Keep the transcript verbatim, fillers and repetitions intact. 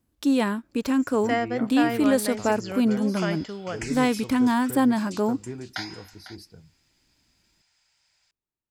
किया बिथांखौ दि फिल'स'फार क्वीन बुंदोंमोन, जाय बिथाङा जानो हागौ